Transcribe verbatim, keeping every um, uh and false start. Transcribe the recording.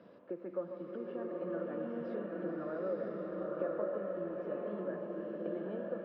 que se constituyan en organizaciones innovadoras, que aporten iniciativas, elementos